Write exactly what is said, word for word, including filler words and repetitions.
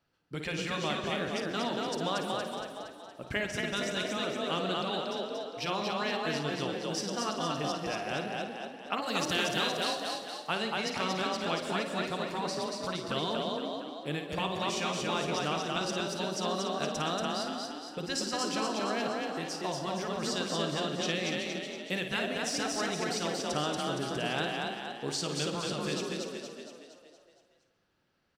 Because, because you're my parents. parents. No, no, it's no, my fault. My parents did the best they could. I'm an adult. John Morant is an adult. This is not on his dad. I don't think his dad helps. I think these comments, quite frankly, come across as pretty dumb, and it probably shows why he's not the best influence on them at times. But this is on John Morant. It's one hundred percent on him to change. And if that means separating himself at times from his dad or some members of his